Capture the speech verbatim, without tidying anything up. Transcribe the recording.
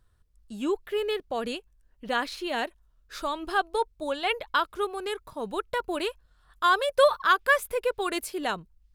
ইউক্রেনের পরে রাশিয়ার সম্ভাব্য পোল্যাণ্ড আক্রমণের খবরটা পড়ে আমি তো আকাশ থেকে পড়েছিলাম!